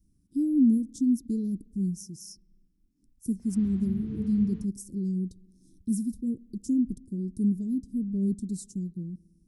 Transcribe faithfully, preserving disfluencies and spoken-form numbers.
"Here merchants be like princes," said his mother, reading the text aloud, as if it were a trumpet call to invite her boy to the struggle.